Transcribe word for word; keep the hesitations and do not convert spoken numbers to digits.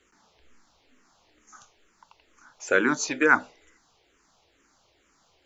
салют себя